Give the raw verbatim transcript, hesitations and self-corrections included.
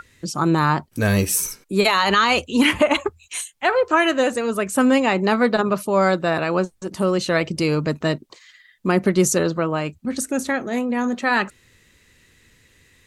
on that. Nice. Yeah. And I, you know, every, every part of this, it was like something I'd never done before that I wasn't totally sure I could do, but that my producers were like, we're just going to start laying down the tracks.